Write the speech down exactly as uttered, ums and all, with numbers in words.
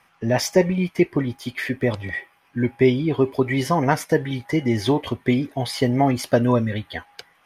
La stabilité politique fut perdue, le pays reproduisant l'instabilité des autres pays anciennement hispano-américains.